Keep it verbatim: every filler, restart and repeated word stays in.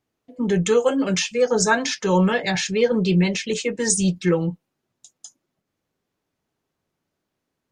Dürren und schwere Sandstürme erschweren die menschliche Besiedlung.